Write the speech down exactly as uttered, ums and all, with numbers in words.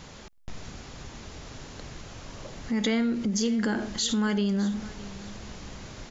рем дигга шмарина